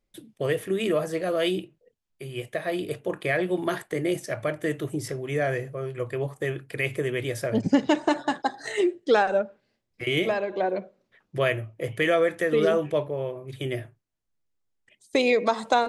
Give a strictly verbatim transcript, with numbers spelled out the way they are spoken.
Poder fluir o has llegado ahí y estás ahí es porque algo más tenés aparte de tus inseguridades o de lo que vos de- crees que deberías saber. Claro, ¿Sí? claro, claro. Bueno, espero haberte ayudado un Sí, poco, Virginia. sí, bastante.